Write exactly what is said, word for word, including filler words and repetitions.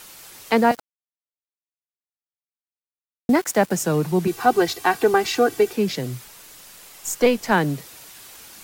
And I... Next episode will be published after my short vacation. Stay tuned.